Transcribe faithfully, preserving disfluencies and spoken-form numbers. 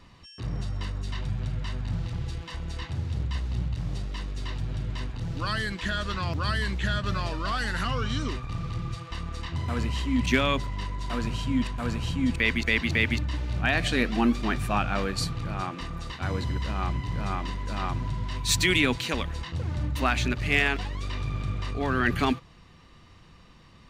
Ryan Kavanaugh, Ryan Kavanaugh, Ryan, how are you? I was a huge joke. I was a huge, I was a huge babies, babies, babies. I actually at one point thought I was, um, I was, um, um, um, studio killer. Flash in the pan, Order and Company.